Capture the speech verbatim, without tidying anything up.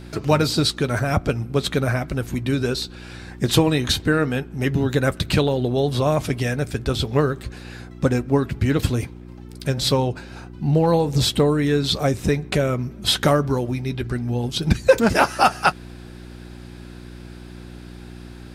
What is this going to happen? What's going to happen if we do this? It's only an experiment. Maybe we're going to have to kill all the wolves off again if it doesn't work, but it worked beautifully. And so, moral of the story is, I think um, Scarborough, we need to bring wolves in.